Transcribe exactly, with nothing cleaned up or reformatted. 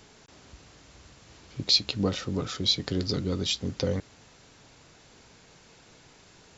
фиксики большой большой секрет загадочные тайны